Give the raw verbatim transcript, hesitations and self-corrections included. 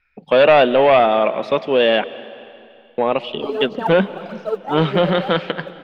القاهرة اللي هو رقصات و ما اعرفش ايه كده.